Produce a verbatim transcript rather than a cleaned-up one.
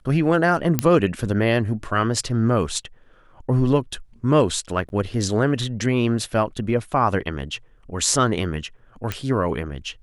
but he went out and voted for the man who promised him most, or who looked most like what his limited dreams felt to be a father image, or son image, or hero image.